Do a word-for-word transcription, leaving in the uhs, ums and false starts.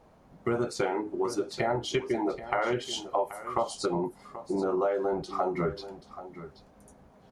Bretherton was a township in the parish of Croston in the Leyland Hundred.